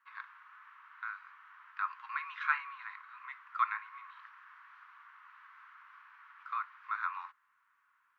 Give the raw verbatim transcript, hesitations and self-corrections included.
นะครับเออแต่ผมไม่มีไข้มีอะไรไม่ก่อนหน้านี้ไม่มีก็มาหาหมอ